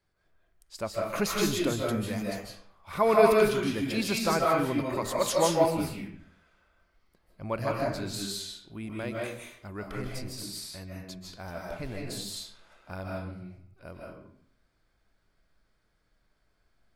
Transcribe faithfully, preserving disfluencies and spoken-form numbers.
Stuff like, Christians don't do that. How on earth could you do that? Jesus died for you on the cross. What's wrong with you? And what happens is we make a repentance and uh, penance um, uh,